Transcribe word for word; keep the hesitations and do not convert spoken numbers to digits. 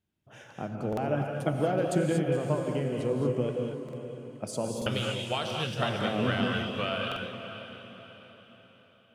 I'm glad I, I'm glad I tuned in because I thought the game was over, but I saw the. I mean, Washington tried to make a rally, but